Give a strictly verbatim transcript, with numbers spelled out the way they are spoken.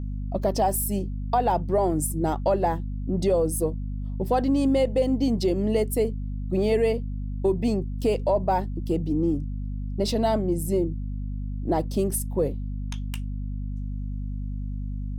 ọkachasị ọla bronze na ọla ndị ọzọ. Ụfọdụ n'ime ebe ndị njem nleta gụnyere Obi nke Ọba nke Benin, National Museum na King Square.